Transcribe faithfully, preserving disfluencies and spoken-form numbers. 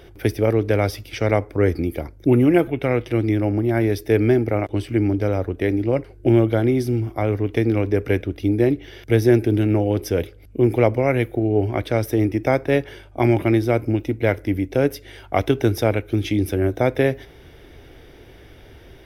festivalul de la Sighișoara Proetnica. Uniunea Culturală Rutenilor din România este membra la Consiliului Mondial al Rutenilor, un organism al rutenilor de pretutindeni, prezent în nouă țări. În colaborare cu această entitate am organizat multiple activități, atât în țară cât și în străinătate,